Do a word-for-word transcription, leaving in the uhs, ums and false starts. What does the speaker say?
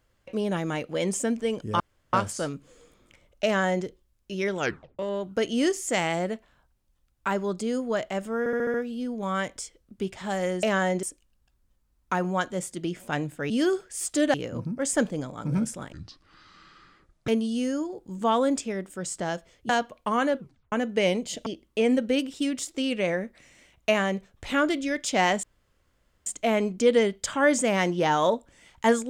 mean I might win something yes. awesome. And you're like, oh, but you said, I will do whatever you want because, and I want this to be fun for you. You stood up you mm-hmm. or something along mm-hmm. those lines. And you volunteered for stuff up on a on a bench in the big, huge theater and pounded your chest and did a Tarzan yell as